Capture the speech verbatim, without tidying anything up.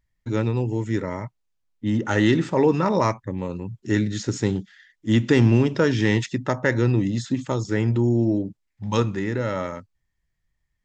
eu não vou virar. E aí ele falou na lata, mano. Ele disse assim, e tem muita gente que tá pegando isso e fazendo bandeira